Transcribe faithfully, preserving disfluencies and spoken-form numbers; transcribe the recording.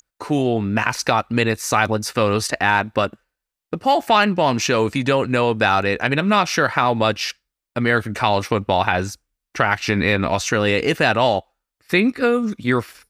cool mascot minute silence photos to add, but the Paul Finebaum show, if you don't know about it, I mean, I'm not sure how much American college football has traction in Australia, if at all. Think of your